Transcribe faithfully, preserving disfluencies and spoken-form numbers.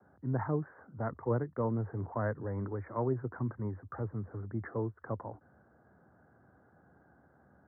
In the house, that poetic dullness and quiet reigned which always accompanies the presence of a betrothed couple.